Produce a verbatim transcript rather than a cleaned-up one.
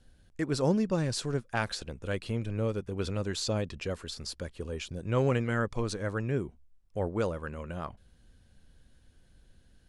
It was only by a sort of accident that I came to know that there was another side to Jefferson's speculation that no one in Mariposa ever knew, or will ever know now.